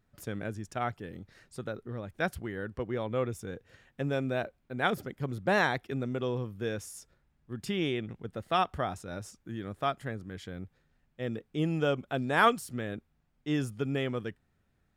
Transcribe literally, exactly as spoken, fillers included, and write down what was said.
him as he's talking, so that we're like, that's weird, but we all notice it. And then that announcement comes back in the middle of this routine with the thought process, you know, thought transmission, and in the announcement is the name of the